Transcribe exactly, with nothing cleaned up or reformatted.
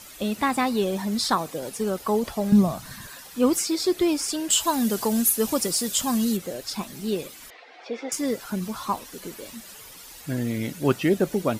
诶大家也很少的这个沟通了，尤其是对新创的公司或者是创意的产业，其实是很不好的，对不对？嗯，我觉得不管